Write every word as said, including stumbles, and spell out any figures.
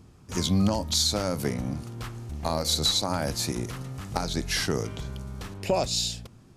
is not serving our society as it should. Plus,